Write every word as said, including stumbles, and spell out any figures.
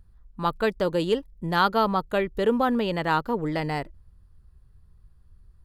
மக்கள்தொகையில் நாகா மக்கள் பெரும்பான்மையினராக உள்ளனர்.